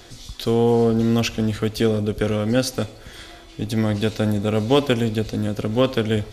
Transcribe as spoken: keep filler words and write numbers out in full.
то немножко не хватило до первого места. Видимо, где-то не доработали, где-то не отработали.